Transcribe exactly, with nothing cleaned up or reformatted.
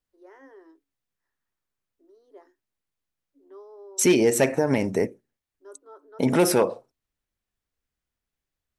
Ya, mira, no, Sí, exactamente. no, no, no tenía. Incluso,